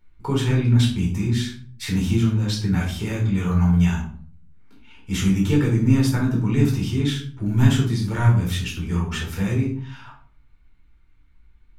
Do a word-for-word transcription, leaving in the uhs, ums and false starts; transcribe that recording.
Ικός Έλληνας ποιητής, συνεχίζοντας την αρχαία κληρονομιά. Η Σουηδική Ακαδημία αισθάνεται πολύ ευτυχής που μέσω της βράβευσης του Γιώργου Σεφέρη